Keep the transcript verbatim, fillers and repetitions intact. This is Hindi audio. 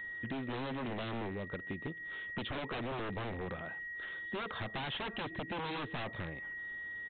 नहीं है जो लड़ाई में हुआ करती थी, पिछड़ों का भी निर्भंग हो रहा है। तो एक हताशा की स्थिति में ये साथ आए।